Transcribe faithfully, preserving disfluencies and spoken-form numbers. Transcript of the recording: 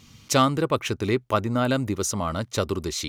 ചാന്ദ്രപക്ഷത്തിലെ പതിനാലാം ദിവസമാണ് ചതുർദശി.